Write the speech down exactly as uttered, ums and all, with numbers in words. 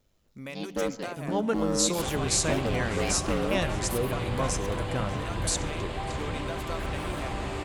The moment when the soldier was sighting Marius, a hand was laid on the muzzle of a gun and obstructed it.